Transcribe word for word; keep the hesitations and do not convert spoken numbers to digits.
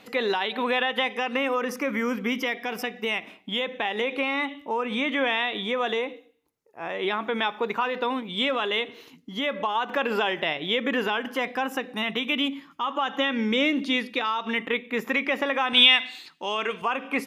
इसके लाइक वगैरह चेक कर लें और इसके व्यूज़ भी चेक कर सकते हैं। ये पहले के हैं और ये जो है ये वाले यहाँ पे मैं आपको दिखा देता हूँ, ये वाले ये बाद का रिजल्ट है, ये भी रिजल्ट चेक कर सकते हैं। ठीक है जी, अब आते हैं मेन चीज़ कि आपने ट्रिक किस तरीके से लगानी है और वर्क किस